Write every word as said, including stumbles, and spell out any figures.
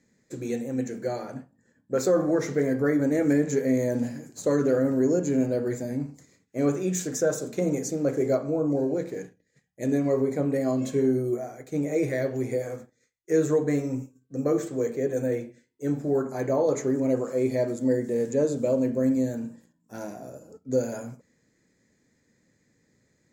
to be an image of God. But started worshiping a graven image and started their own religion and everything. And with each successive king, it seemed like they got more and more wicked. And then where we come down to uh, King Ahab, we have Israel being the most wicked, and they import idolatry whenever Ahab is married to Jezebel, and they bring in uh, the